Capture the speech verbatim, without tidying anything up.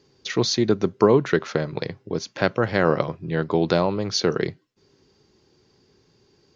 The ancestral seat of the Brodrick family was Pepper Harrow, near Godalming, Surrey.